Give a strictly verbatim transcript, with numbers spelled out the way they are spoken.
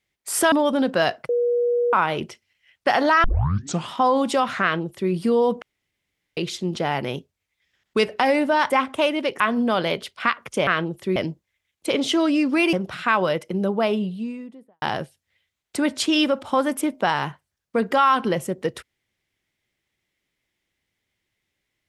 So more than a book, guide that allows you to hold your hand through your creation journey with over a decade of and knowledge packed in and through in to ensure you really empowered in the way you deserve to achieve a positive birth, regardless of the